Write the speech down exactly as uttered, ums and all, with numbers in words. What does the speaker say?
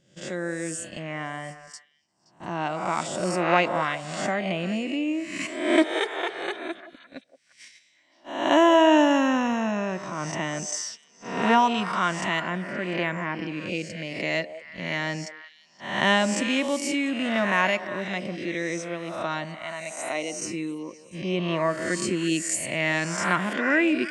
and uh, oh gosh, it was a white wine, Chardonnay maybe. uh, content. We all need content. I'm pretty damn happy to be paid to make it, and um, to be able to be nomadic with my computer is really fun, and I'm excited to be in New York for two weeks and not have to worry.